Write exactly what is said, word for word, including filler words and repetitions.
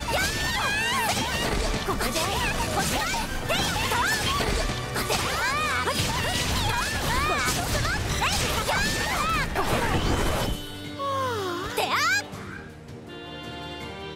ここで